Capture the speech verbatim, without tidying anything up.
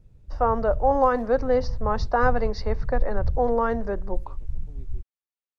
Fan de online wurdlist mei staveringshifker en it online wurdboek.